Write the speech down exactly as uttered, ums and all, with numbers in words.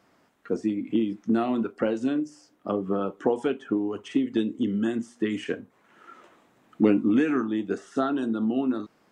because he, he's now in the presence of a Prophet who achieved an immense station when literally the sun and the moon